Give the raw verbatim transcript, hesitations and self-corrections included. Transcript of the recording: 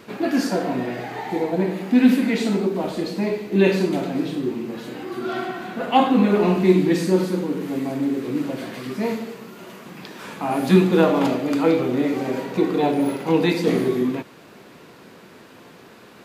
त्यसका काममा किनभने प्युरिफिकेसनको प्रोसेस चाहिँ इलेक्सनबाट नै सुरु हुनुपर्छ र अर्को मेरो अन्तिम निष्कर्षको रूपमा मैले भन्नुपर्दाखेरि चाहिँ जुन कुरामा मैले अघि भने त्यो कुरा आउँदैछ